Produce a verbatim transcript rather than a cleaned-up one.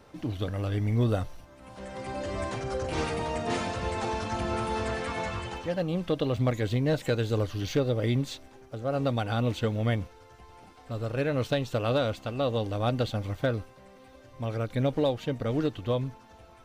Us dono la benvinguda. Ja tenim totes les marquesines que des de l'associació de veïns es varen demanar en el seu moment. La darrera no està instal·lada, ha estat la del davant de Sant Rafel. Malgrat que no plou sempre a gust a tothom,